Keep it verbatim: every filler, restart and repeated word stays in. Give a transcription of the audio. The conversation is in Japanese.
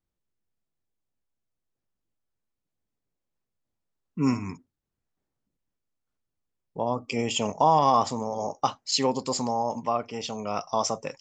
うん。ワーケーション。ああ、その、あ、仕事とそのバーケーションが合わさって。